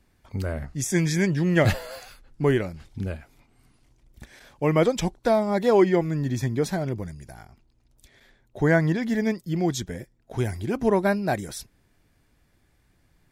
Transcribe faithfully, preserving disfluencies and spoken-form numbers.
네. 있은 지는 육 년. 뭐 이런. 네. 얼마 전 적당하게 어이없는 일이 생겨 사연을 보냅니다. 고양이를 기르는 이모 집에 고양이를 보러 간 날이었습니다.